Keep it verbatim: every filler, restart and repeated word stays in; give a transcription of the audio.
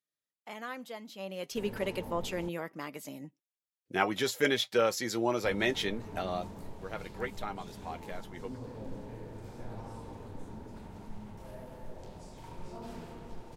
And I'm Jen Chaney, a T V critic at Vulture and New York Magazine. Now, we just finished uh, season one, as I mentioned. Uh, we're having a great time on this podcast. We hope...